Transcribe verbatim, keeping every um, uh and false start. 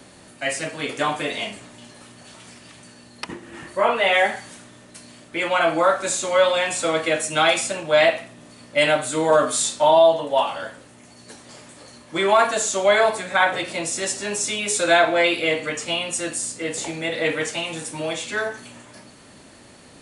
I simply dump it in. From there, we want to work the soil in so it gets nice and wet and absorbs all the water. We want the soil to have the consistency so that way it retains its its humid it retains its moisture.